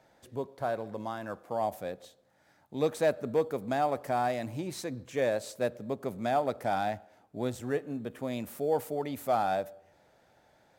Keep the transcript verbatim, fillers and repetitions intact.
His book titled The Minor Prophets, looks at the book of Malachi, and he suggests that the book of Malachi was written between four forty-five